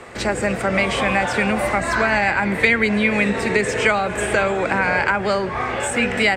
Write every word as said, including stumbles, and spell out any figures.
Just information, as you know, François, I'm very new into this job, so uh, I will seek the